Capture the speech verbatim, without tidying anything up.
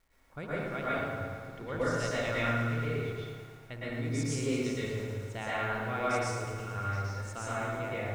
Quite right, the dwarf sat down in the cage, and then Goose gazed at him with sad, wise-looking eyes and sighed again.